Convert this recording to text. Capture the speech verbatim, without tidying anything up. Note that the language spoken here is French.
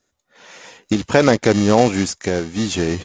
Ils prennent un camion jusqu'à Viger.